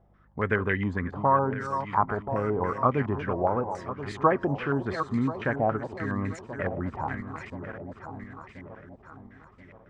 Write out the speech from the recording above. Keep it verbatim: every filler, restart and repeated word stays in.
Whether they're using cards, Apple Pay, or other digital wallets, Stripe ensures a smooth checkout experience every time.